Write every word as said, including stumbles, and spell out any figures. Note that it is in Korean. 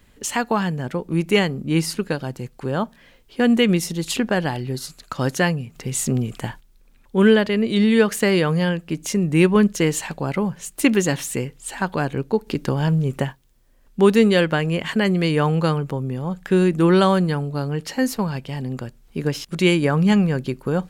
사과 하나로 위대한 예술가가 됐고요. 현대 미술의 출발을 알려준 거장이 됐습니다. 오늘날에는 인류 역사에 영향을 끼친 네 번째 사과로 스티브 잡스의 사과를 꼽기도 합니다. 모든 열방이 하나님의 영광을 보며 그 놀라운 영광을 찬송하게 하는 것, 이것이 우리의 영향력이고요.